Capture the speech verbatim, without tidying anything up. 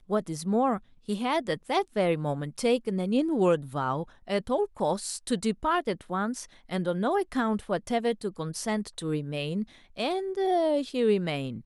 What is more, he had at that very moment taken an inward vow at all costs to depart at once and on no account whatever to consent to remain, and uh, he remained.